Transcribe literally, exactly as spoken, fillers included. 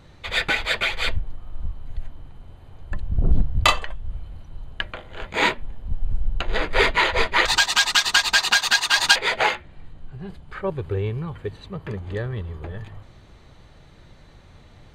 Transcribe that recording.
That's probably enough. It's not going to go anywhere.